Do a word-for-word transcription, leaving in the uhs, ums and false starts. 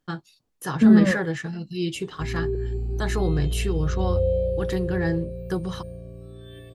早上没事儿的时候可以去爬山，但是我没去，我说我整个人都不好。